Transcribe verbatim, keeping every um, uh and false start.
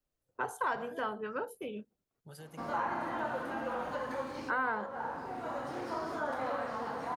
Passado, então, viu, meu filho? Você tem que. Ah,